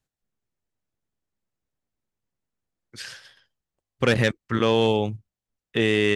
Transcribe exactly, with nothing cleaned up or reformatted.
Por ejemplo,